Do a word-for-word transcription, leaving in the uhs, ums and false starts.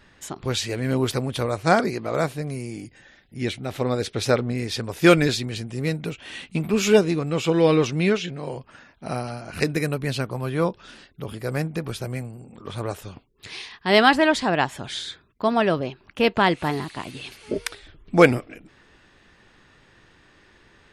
Pues sí, a mí me gusta mucho abrazar y que me abracen y, y es una forma de expresar mis emociones y mis sentimientos. Incluso, ya digo, no solo a los míos, sino a gente que no piensa como yo, lógicamente, pues también los abrazo. Además de los abrazos, ¿cómo lo ve? ¿Qué palpa en la calle? Bueno...